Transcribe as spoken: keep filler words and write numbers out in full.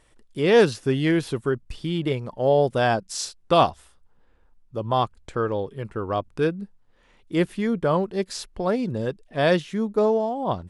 is the use of repeating all that stuff," the Mock Turtle interrupted, "if you don't explain it as you go on."